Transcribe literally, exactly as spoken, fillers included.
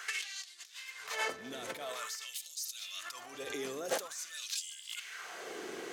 Na Colors of Ostrava to bude i letos velký.